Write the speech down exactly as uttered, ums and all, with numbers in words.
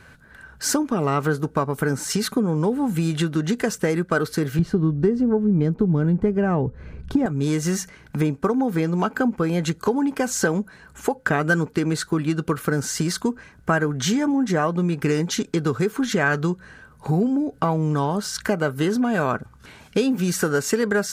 São palavras do Papa Francisco no novo vídeo do Dicastério para o Serviço do Desenvolvimento Humano Integral, que há meses vem promovendo uma campanha de comunicação focada no tema escolhido por Francisco para o Dia Mundial do Migrante e do Refugiado, rumo a um nós cada vez maior. Em vista da celebração